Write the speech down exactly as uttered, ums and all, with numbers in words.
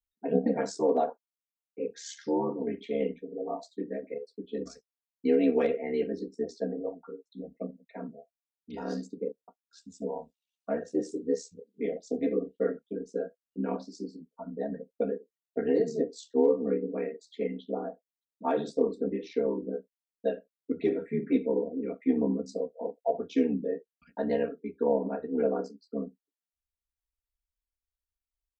I don't think I saw that extraordinary change over the last two decades, which is right. the only way any of us exist any longer is to be in front of the camera yes. and to get facts and so on. And it's this, this, you know, some people refer to it as a narcissism pandemic, but it, but it is extraordinary the way it's changed life. I just thought it was going to be a show that, that would give a few people, you know, a few moments of, of opportunity, and then it would be gone. I didn't realize it was going to